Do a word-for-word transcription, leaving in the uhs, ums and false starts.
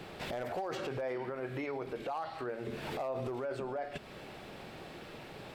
And of course today we're going to deal with the doctrine of the resurrection.